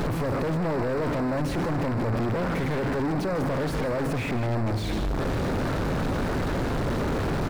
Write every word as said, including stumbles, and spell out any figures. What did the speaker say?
Reflecteix molt bé la tendència contemplativa que caracteritza els darrers treballs de Ximenes.